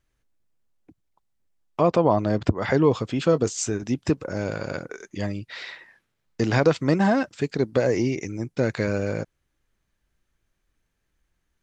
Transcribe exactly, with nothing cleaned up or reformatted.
اه طبعا هي بتبقى حلوة وخفيفة، بس دي بتبقى يعني الهدف منها فكرة بقى ايه، ان انت